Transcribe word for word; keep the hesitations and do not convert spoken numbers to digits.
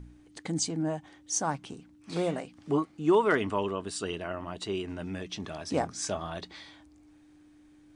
consumer psyche, really. Well, you're very involved, obviously, at R M I T in the merchandising yeah. side.